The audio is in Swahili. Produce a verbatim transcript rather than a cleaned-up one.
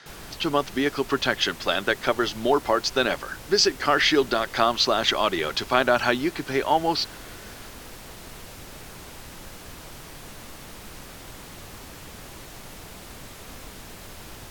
month vehicle protection plan that covers more parts than ever. Visit carshield dot com slash audio to find out how you can pay almost...